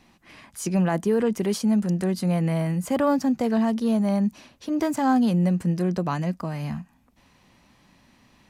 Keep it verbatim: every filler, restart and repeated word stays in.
지금 라디오를 들으시는 분들 중에는 새로운 선택을 하기에는 힘든 상황에 있는 분들도 많을 거예요.